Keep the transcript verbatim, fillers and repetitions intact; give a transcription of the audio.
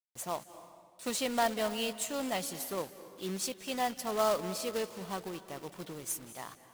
그래서 수십만 명이 추운 날씨 속 임시 피난처와 음식을 구하고 있다고 보도했습니다.